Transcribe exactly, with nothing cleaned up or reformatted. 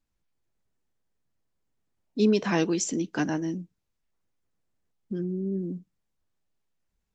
이미 다 알고 있으니까 나는. 음,